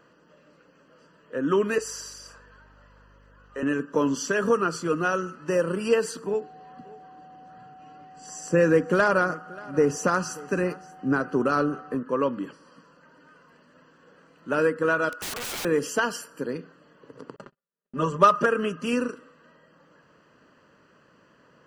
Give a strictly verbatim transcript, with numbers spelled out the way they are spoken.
El lunes, en el Consejo Nacional de Riesgo, se declara desastre natural en Colombia. La declaración de desastre nos va a permitir